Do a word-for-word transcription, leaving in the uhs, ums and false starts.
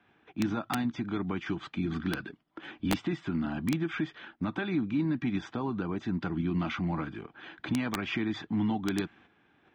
и за антигорбачевские взгляды. Естественно, обидевшись, Наталья Евгеньевна перестала давать интервью нашему радио. К ней обращались много лет